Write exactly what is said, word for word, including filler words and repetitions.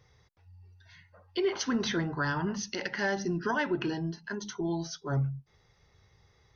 In its wintering grounds it occurs in dry woodland and tall scrub.